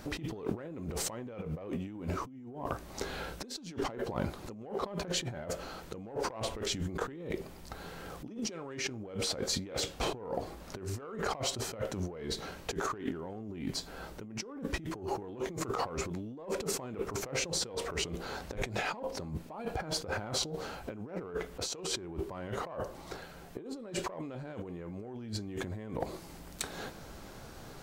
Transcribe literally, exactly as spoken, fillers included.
people at random to find out about you and who you are. This is your pipeline. The more contacts you have, the more prospects you can create. Lead generation websites, yes, plural. They're very cost-effective ways to create your own leads. The majority of people who are looking for cars would love to find a professional salesperson that can help them bypass the hassle and rhetoric associated with buying a car. It is a nice problem to have when you have more leads than you can handle.